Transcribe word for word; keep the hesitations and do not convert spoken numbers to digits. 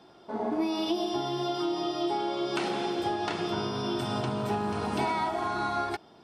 Me